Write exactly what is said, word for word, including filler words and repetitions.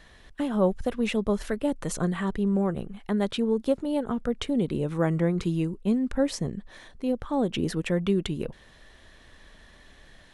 I hope that we shall both forget this unhappy morning, and that you will give me an opportunity of rendering to you, in person, the apologies which are due to you.